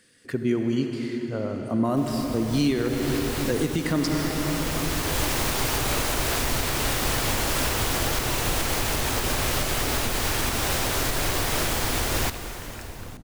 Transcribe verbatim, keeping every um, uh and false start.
It could be a week, uh, a month, a year. It becomes...